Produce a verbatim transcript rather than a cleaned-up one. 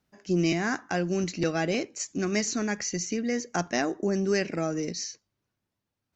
A Guinea, alguns llogarets només són accessibles a peu o en dues rodes.